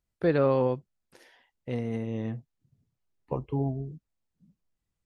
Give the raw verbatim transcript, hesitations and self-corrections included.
pero eh, por tu